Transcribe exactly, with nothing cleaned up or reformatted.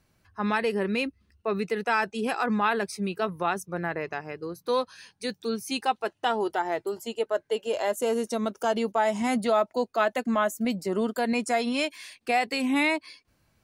हमारे घर में पवित्रता आती है और माँ लक्ष्मी का वास बना रहता है। दोस्तों, जो तुलसी का पत्ता होता है, तुलसी के पत्ते के ऐसे ऐसे चमत्कारी उपाय हैं जो आपको कार्तिक मास में जरूर करने चाहिए। कहते हैं